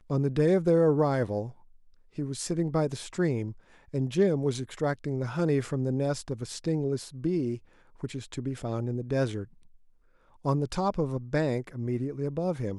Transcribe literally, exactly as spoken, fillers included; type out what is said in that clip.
On the day of their arrival, he was sitting by the stream, and Jim was extracting the honey from the nest of a stingless bee which is to be found in the desert, on the top of a bank immediately above him.